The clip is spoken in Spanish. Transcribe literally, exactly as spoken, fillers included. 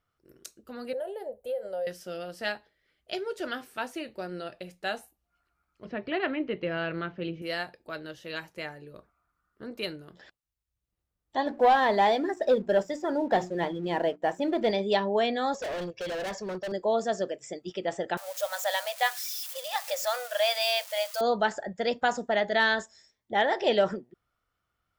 como que no lo entiendo eso. O sea, es mucho más fácil cuando estás... O sea, claramente te va a dar más felicidad cuando llegaste a algo. No entiendo. Tal cual, además el proceso nunca es una línea recta, siempre tenés días buenos en que lográs un montón de cosas o que te sentís que te acercás mucho más a la meta y días que son re de, de todo, vas tres pasos para atrás. La verdad que los,